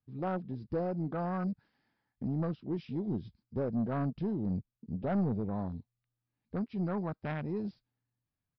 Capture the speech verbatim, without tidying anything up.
He loved is dead and gone, and you most wish you was dead and gone too, and done with it all. Don't you know what that is?